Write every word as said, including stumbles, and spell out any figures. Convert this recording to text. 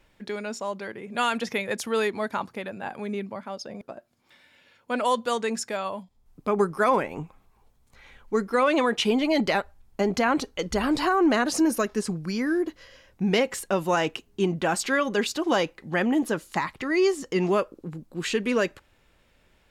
doing us all dirty. No, I'm just kidding. It's really more complicated than that. We need more housing. But when old buildings go. But we're growing. We're growing and we're changing. And, down, and down, downtown Madison is like this weird mix of like industrial. There's still like remnants of factories in what should be like